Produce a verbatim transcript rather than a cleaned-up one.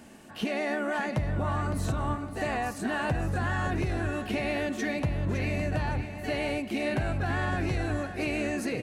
Can't write one song that's not about you. Can't drink without thinking about you. Is it